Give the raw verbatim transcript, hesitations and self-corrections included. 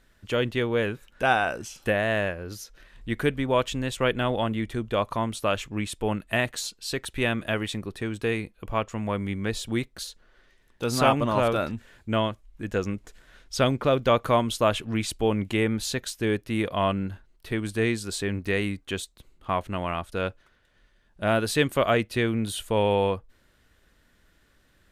Joined you with Daz. Daz. You could be watching this right now on youtube.com slash respawnx, six p.m. every single Tuesday, apart from when we miss weeks. Doesn't SoundCloud, happen often. No, it doesn't. SoundCloud.com slash respawn game, six thirty on Tuesdays, the same day, just half an hour after. Uh, the same for iTunes, for